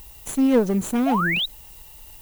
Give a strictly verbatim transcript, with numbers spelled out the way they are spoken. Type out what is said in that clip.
Sealed and signed.